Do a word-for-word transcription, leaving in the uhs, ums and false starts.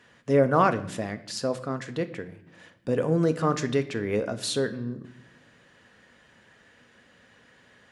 They are not, in fact, self-contradictory, but only contradictory of certain